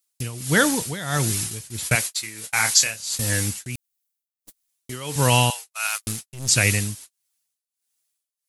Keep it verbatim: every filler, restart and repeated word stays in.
you know, where where are we with respect to access and treatment? Your overall um, insight in